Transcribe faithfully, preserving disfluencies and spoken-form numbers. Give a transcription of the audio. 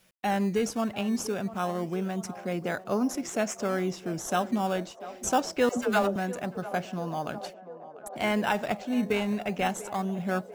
And this one aims to empower women to create their own success stories through self-knowledge, soft skills development and professional knowledge. And I've actually been a guest on her